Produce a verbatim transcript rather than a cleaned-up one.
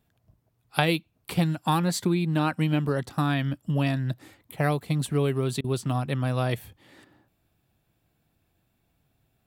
I can honestly not remember a time when Carole King's Really Rosie was not in my life.